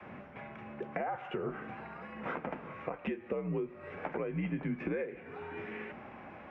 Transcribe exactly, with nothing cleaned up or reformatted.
after I get done with what I need to do today.